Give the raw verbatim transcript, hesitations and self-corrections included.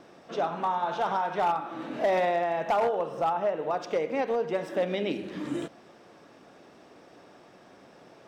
Ġaħma xi ħaġa ta' għożza ħelwa ċkejk, nieħdu l-ġens femminil.